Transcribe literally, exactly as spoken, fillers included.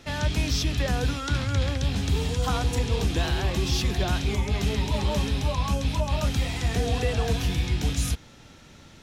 何してる果てのない支配俺の気